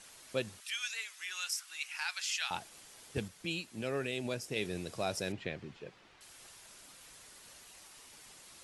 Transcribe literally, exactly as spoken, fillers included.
But do they realistically have a shot to beat Notre Dame West Haven in the Class M championship?